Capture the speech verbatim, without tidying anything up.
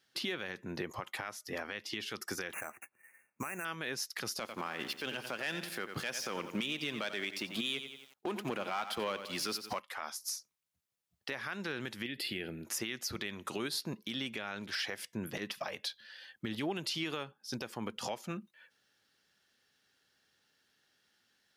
Tierwelten, dem Podcast der Welttierschutzgesellschaft. Mein Name ist Christoph May. Ich bin Referent für Presse und Medien bei der W T G und Moderator dieses Podcasts. Der Handel mit Wildtieren zählt zu den größten illegalen Geschäften weltweit. Millionen Tiere sind davon betroffen.